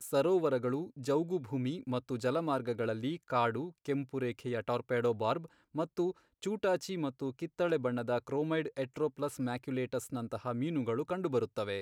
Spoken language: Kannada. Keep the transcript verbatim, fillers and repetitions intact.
ಸರೋವರಗಳು, ಜೌಗುಭೂಮಿ ಮತ್ತು ಜಲಮಾರ್ಗಗಳಲ್ಲಿ ಕಾಡು, ಕೆಂಪು ರೇಖೆಯ ಟಾರ್ಪೆಡೊ ಬಾರ್ಬ್ ಮತ್ತು ಚೂಟಾಚಿ ಮತ್ತು ಕಿತ್ತಳೆ ಬಣ್ಣದ ಕ್ರೋಮೈಡ್ ಎಟ್ರೊಪ್ಲಸ್ ಮ್ಯಾಕ್ಯುಲೇಟಸ್ ನಂತಹ ಮೀನುಗಳು ಕಂಡುಬರುತ್ತವೆ.